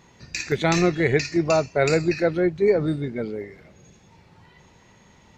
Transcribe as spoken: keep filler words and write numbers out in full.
किसानों के हित की बात पहले भी कर रही थी, अभी भी कर रही है।